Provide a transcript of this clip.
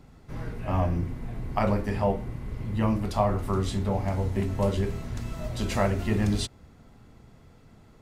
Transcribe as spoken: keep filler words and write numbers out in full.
Um, I'd like to help young photographers who don't have a big budget to try to get into